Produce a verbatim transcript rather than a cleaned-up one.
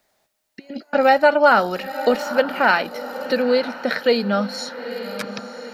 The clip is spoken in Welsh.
Bu'n gorwedd ar lawr, wrth fy nhraed, drwy'r dechreunos.